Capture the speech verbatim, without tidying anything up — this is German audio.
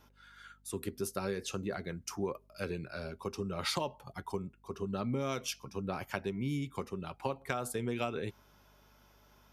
So gibt es da jetzt schon die Agentur, äh, den äh, Kotunda Shop, Kotunda Merch, Kotunda Akademie, Kotunda Podcast, den wir gerade